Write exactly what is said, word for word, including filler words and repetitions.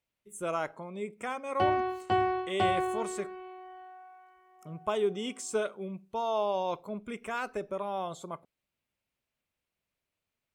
Svizzera con il Camerun e forse un paio di X un po' complicate, però insomma